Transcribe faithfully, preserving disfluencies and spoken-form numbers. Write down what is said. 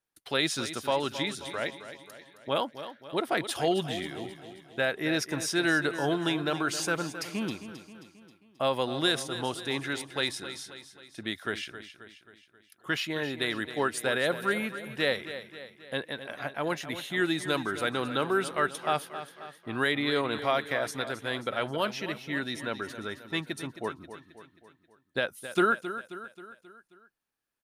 places to follow Jesus, right? Well, what if I told you that it is considered only number seventeen of a list of most dangerous places to be a Christian? Christianity Today reports that every day, and, and I, I want you to hear these numbers. I know numbers are tough in radio and in podcasts and that type of thing, but I want you to hear these numbers because I think it's important. That thir-